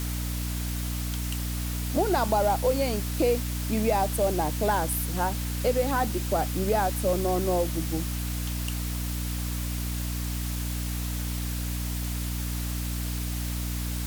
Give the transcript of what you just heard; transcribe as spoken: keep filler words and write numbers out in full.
Muna gbara onye nke iri atọ na klaasị ha ebe ha dịkwa iri atọ n'ọnụọgụgụ.